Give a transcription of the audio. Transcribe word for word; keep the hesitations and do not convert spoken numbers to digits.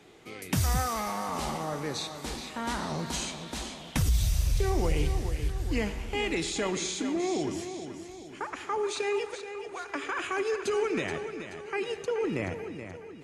Oh, this couch. Stewie, your head is so smooth. How, how is that even? How, how you doing that? How you doing that?